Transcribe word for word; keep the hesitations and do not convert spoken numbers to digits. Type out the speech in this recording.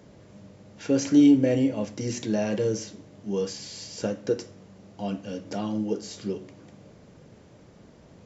firstly many of these ladders were sited on a downward slope